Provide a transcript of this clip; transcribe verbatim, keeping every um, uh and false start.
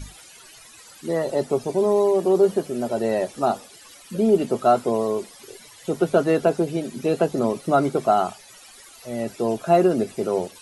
で、えっと、そこの労働施設の中で、まあ、ビールとか、あと、ちょっとした贅沢品、贅沢のつまみとか、えっと、買えるんですけど、